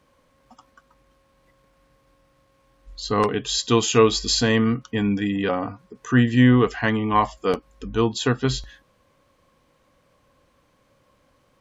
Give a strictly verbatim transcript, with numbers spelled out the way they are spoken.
So it still shows the same in the, uh, the preview of hanging off the, the build surface.